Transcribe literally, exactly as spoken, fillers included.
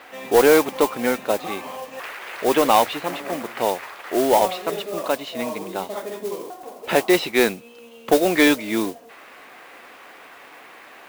월요일부터 금요일까지 오전 아홉 시 삼십 분부터 오후 아홉 시 삼십 분까지 진행됩니다. 발대식은 보건교육 이후